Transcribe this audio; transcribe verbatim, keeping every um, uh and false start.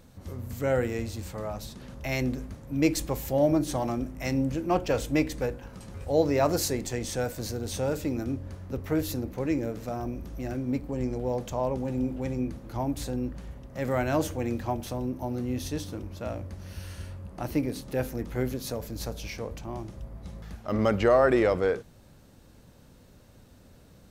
Very easy for us, and mixed performance on them, and not just mixed, but all the other C T surfers that are surfing them. The proof's in the pudding of um, you know, Mick winning the world title, winning winning comps, and everyone else winning comps on, on the new system. So I think it's definitely proved itself in such a short time. A majority of it